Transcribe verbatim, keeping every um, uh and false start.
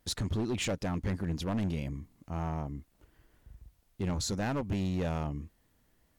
has completely shut down Pinkerton's running game. Um, you know, so that'll be um,